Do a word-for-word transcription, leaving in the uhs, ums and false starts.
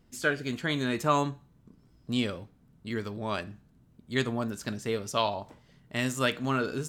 starts getting trained, and they tell him, Neo, you're the one. You're the one that's going to save us all. And it's like one of the, this